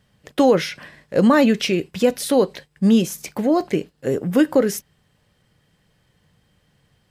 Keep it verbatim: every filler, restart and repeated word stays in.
Тож, маючи п'ятсот місць квоти, використати